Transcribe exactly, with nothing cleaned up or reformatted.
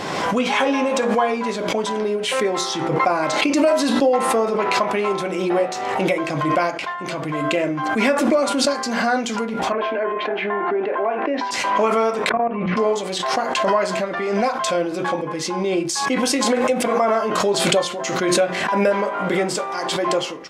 We hail it away disappointingly, which feels super bad. He develops his board further by company into an E-wit and getting company back and company again. We have the Blasphemous Act in hand to really punish an overextension from a green deck like this. However, the card he draws off his cracked Horizon Canopy in that turn is the combo piece he needs. He proceeds to make infinite mana and calls for Dustwatch Recruiter, and then begins to activate Dustwatch